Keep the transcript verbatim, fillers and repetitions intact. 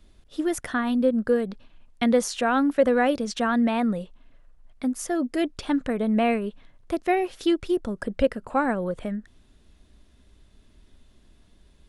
He was kind and good, and as strong for the right as John Manly, and so good-tempered and merry that very few people could pick a quarrel with him.